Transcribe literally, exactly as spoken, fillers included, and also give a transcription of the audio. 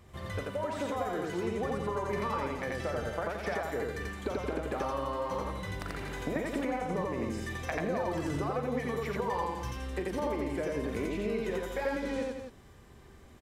The four survivors leave Woodsboro behind and start a fresh chapter. Dun, dun, dun. Next we have Mummies. And no, this is not a movie about your mom. It's Mummies as in ancient Egypt.